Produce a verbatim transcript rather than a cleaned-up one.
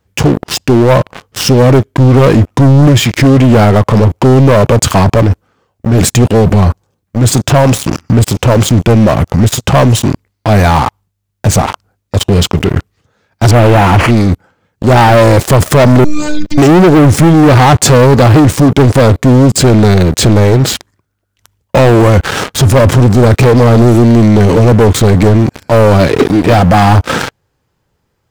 To store, sorte gutter i gule security-jakker kommer gående op ad trapperne, mens de råber, mister Thompson, mister Thompson Denmark, mister Thompson, og jeg, altså, jeg troede, jeg skulle dø. Altså, jeg er sådan, jeg er forfremlet. Den ene rulefilm, jeg har taget, der er helt fuldt, den får jeg givet til, øh, til Lance. Og øh, så får jeg puttet det der kamera ned i mine øh, underbukser igen, og øh, jeg er bare...